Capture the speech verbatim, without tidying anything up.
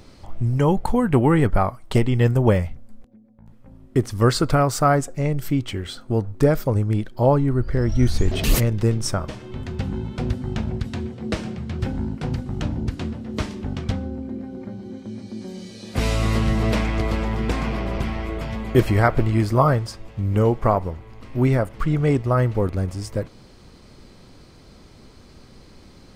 No cord to worry about getting in the way. Its versatile size and features will definitely meet all your repair usage and then some. If you happen to use lines, no problem. We have pre-made line board lenses that